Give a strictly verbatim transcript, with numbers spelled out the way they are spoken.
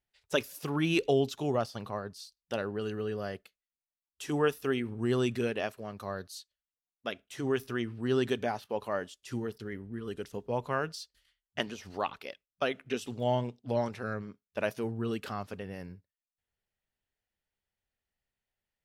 It's like three old school wrestling cards that I really, really like. Two or three really good F one cards. Like two or three really good basketball cards. Two or three really good football cards. And just rock it. Like just long, long term that I feel really confident in.